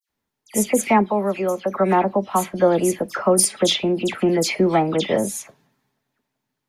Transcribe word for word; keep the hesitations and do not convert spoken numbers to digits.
This example reveals the grammatical possibilities of code switching between the two languages.